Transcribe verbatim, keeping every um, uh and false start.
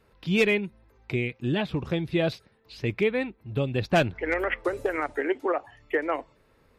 Quieren que las urgencias se queden donde están. Que no nos cuenten la película, que no.